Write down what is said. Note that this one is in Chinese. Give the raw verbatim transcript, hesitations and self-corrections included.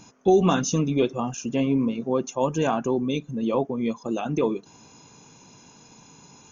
欧曼星际乐团始建于美国乔治亚州梅肯的摇滚乐和蓝调乐团。